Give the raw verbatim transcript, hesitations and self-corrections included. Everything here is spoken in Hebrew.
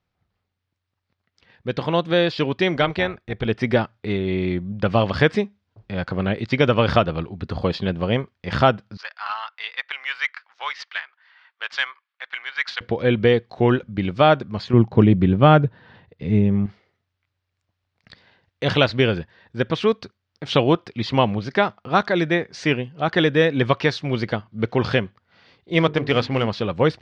בתוכנות ושירותים גם כן, אפל הציגה אה, דבר וחצי, אה, הכוונה הציגה דבר אחד, אבל הוא בתוכו יש שני דברים. אחד זה האפל מיוזיק וויס פלן, בעצם אפל מיוזיק שפועל בקול בלבד, מסלול קולי בלבד. אה, איך להסביר את זה? זה פשוט אפשרות לשמוע מוזיקה רק על ידי סירי, רק על ידי לבקש מוזיקה בקולכם. אם אתם תירשמו למשל ל-Voice